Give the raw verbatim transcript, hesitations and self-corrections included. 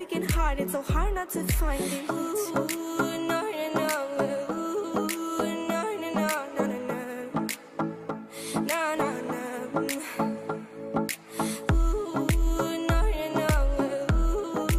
Freaking hard, it's so hard not to find it. Ooh, no, no, no. Ooh, no, no, no, no, no, no. No, no, no. Ooh, no, no, no.